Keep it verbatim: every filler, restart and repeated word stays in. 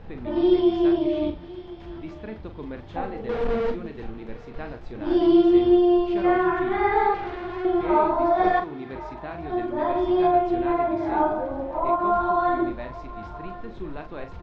femminile di Sunny Chic, distretto commerciale della sezione dell'Università Nazionale di Seul, Sharozu Jin, che è il distretto universitario dell'Università Nazionale di Seul e Konkuk University Street sul lato est